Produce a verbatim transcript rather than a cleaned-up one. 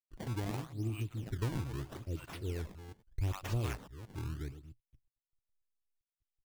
Ja, wenn ich mich bedanken will, als äh, Part zwei.